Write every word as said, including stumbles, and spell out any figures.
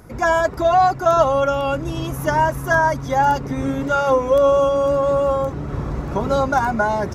が心にささやくのをこのまま